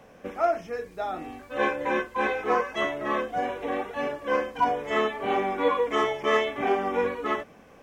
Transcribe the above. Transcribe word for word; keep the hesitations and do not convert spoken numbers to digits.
köşeden.